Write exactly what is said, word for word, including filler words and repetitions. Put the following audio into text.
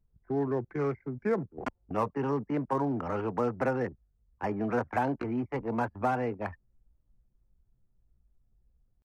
¿Tú no pierdes el tiempo? No pierdo el tiempo nunca, no se puede perder. Hay un refrán que dice que más vale gastar